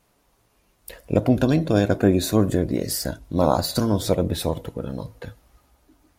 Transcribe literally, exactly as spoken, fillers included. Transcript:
L'appuntamento era per il sorgere di essa, ma l'astro non sarebbe sorto quella notte.